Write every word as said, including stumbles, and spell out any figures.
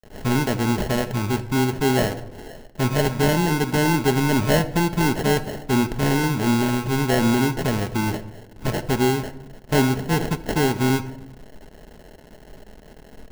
and giving her and his beautiful love, and had again and again given them birth and comfort in planning and managing their many charities, hospitals, homes for sick children,